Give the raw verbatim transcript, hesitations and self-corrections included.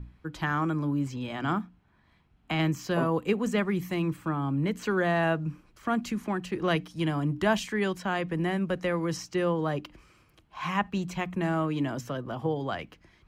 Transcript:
town in Louisiana. And so oh. it was everything from Nitzareb, front two forty-two, like, you know, industrial type. And then, but there was still like happy techno, you know, so the whole like